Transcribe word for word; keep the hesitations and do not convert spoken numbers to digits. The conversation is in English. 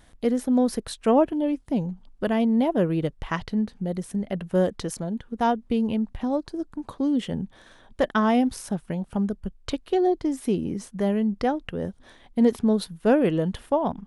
It is the most extraordinary thing, but I never read a patent medicine advertisement without being impelled to the conclusion that I am suffering from the particular disease therein dealt with in its most virulent form.